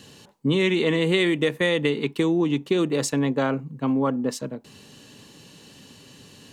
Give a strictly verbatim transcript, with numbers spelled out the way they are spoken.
ñiiri ene heewi defeede e kewuuji keewɗi e Sénégal ngam waɗde sadaka.